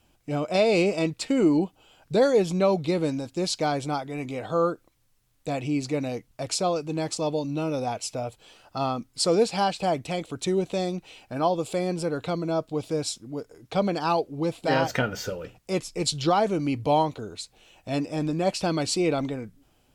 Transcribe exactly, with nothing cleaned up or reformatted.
You know, A, and two, there is no given that this guy's not going to get hurt, that he's going to excel at the next level, none of that stuff. Um, so this hashtag Tank for Tua thing and all the fans that are coming up with this, w- coming out with that. Yeah, that's kind of silly. It's, it's driving me bonkers. And, and the next time I see it, I'm going to,